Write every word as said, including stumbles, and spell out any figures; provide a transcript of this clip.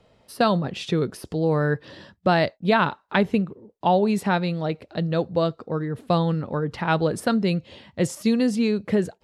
so much to explore. But yeah, I think always having like a notebook or your phone or a tablet, something as soon as you, because